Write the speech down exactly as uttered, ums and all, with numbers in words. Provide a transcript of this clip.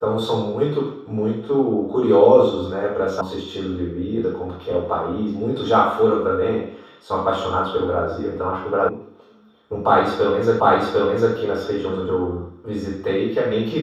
Então são muito, muito curiosos, né, para esse nosso estilo de vida, como que é o país. Muitos já foram também, são apaixonados pelo Brasil, então acho que o Brasil um país, pelo menos, país, pelo menos aqui nas regiões onde eu visitei, que é meio que